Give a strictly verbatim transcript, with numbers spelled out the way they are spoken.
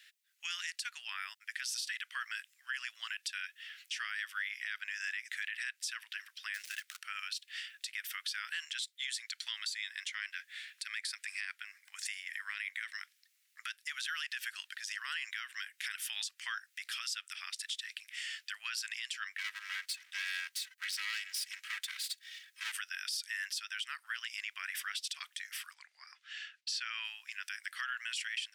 Well, it took a while because the State Department really wanted to try every avenue that it could. It had several different plans that it proposed to get folks out and just using diplomacy and, and trying to, to make something happen with the Iranian government. But it was really difficult because the Iranian government kind of falls apart because of the hostage-taking. There was an interim government that resigns in protest over this, and so there's not really anybody for us to talk to for a little while. So, you know, the, the Carter administration